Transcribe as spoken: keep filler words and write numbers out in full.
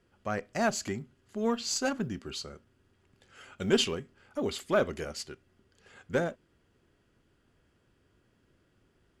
by asking for seventy percent. Initially, I was flabbergasted. That